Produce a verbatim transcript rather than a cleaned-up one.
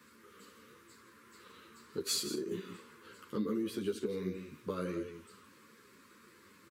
Let's see. I'm, I'm used to just going by